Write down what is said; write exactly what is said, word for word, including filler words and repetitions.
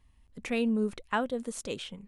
The train moved out of the station.